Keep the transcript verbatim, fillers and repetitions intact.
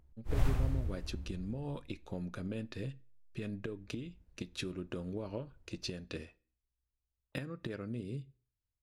Pe giromo waco gin mo i kom gamente pien doggi kiculo dong woko ki cente. En otiro ni